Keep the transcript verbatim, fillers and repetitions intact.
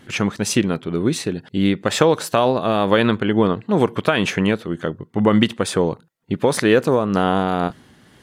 причем их насильно оттуда выселили. И поселок стал а, военным полигоном. Ну, в Воркута ничего нету, и как бы побомбить поселок. И после этого на